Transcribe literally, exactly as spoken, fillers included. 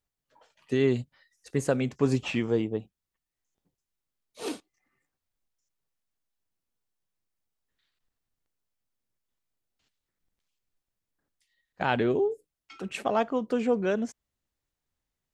ter esse pensamento positivo aí, velho. Cara, eu tô te falar que eu tô jogando